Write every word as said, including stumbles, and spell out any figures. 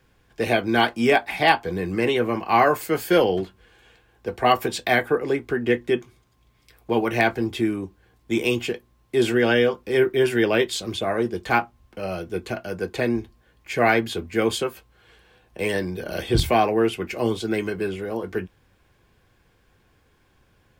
that have not yet happened, and many of them are fulfilled. The prophets accurately predicted what would happen to the ancient Israel Israelites. I'm sorry, the top, uh, the t- uh, the ten tribes of Joseph and uh, his followers, which owns the name of Israel. It pre-